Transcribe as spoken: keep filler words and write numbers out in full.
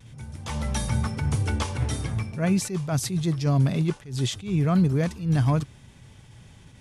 رئیس بسیج جامعه پزشکی ایران میگوید این نهاد